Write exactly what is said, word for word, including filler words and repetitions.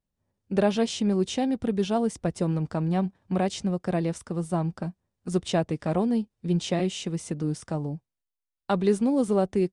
Дрожащими лучами пробежалась по темным камням мрачного королевского замка, зубчатой короной, венчающего седую скалу. Облизнула золотые